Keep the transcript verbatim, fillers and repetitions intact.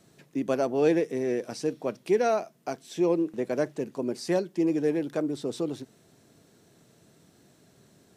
Y para poder eh, hacer cualquier acción de carácter comercial tiene que tener el cambio de uso de suelo.